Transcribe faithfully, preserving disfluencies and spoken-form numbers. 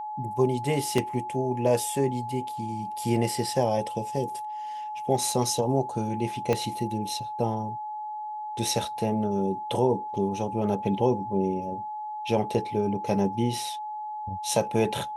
une bonne idée, c'est plutôt la seule idée qui, qui est nécessaire à être faite. Je pense sincèrement que l'efficacité de certains, de certaines euh, drogues, qu'aujourd'hui on appelle drogue, mais euh, j'ai en tête le, le cannabis, ça peut être